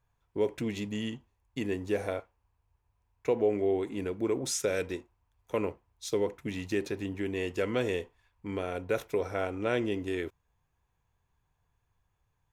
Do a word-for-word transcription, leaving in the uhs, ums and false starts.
waktuji ɗi ina jaha toɓo ngo ina ɓura ustade kono so waktuji jeetati joni e jamma he ma darto ha nange nge